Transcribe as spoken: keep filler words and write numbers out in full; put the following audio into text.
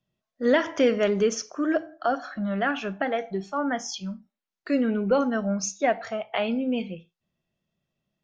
L'Artevelde School offre une large palette de formations que nous nous bornerons ci-après à énumérer.